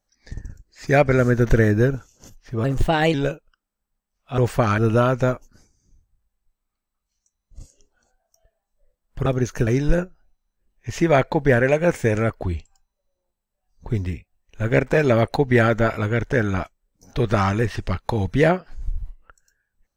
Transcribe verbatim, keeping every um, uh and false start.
Si apre la MetaTrader, si va in File, allo File, Data, apri File e si va a copiare la cartella qui. Quindi la cartella va copiata, la cartella totale si fa copia,